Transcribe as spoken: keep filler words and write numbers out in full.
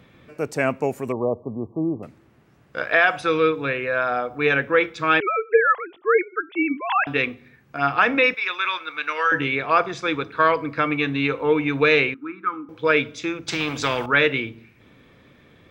the tempo for the rest of your season. Uh, absolutely. Uh, we had a great time. It was great for team bonding. Uh, I may be a little in the minority. Obviously, with Carleton coming in the O U A, we don't play two teams already.